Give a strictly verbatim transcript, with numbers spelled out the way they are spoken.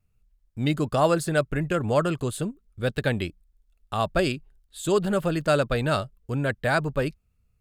మీకు కావలసిన printer model కోసం వెతకండి, ఆపై శోధన ఫలితాల పైన ఉన్న ట్యాబ్ పై.